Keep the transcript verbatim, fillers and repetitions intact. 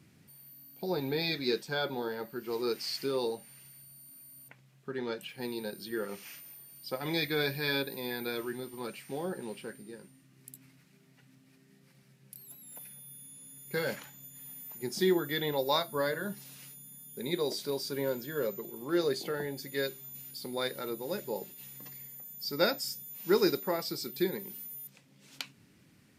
pulling maybe a tad more amperage, although it's still pretty much hanging at zero. So I'm going to go ahead and uh, remove a much more, and we'll check again. Okay, you can see we're getting a lot brighter. The needle's still sitting on zero, but we're really starting to get some light out of the light bulb. So that's really the process of tuning.